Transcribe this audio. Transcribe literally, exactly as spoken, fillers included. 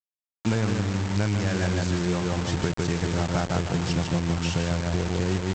Nagyon nem jellemző a hangsikötségre a pápáknak vannak saját kortjai.